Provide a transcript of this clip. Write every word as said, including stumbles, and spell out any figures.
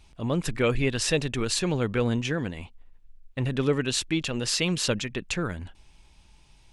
A month ago he had assented to a similar bill in Germany, and had delivered a speech on the same subject at Turin.